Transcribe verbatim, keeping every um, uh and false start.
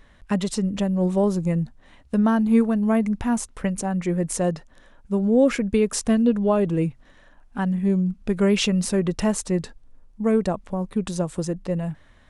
Adjutant General Wolzogen, the man who, when riding past Prince Andrew, had said, "The war should be extended widely," and whom Bagration so detested, rode up while Kutuzov was at dinner.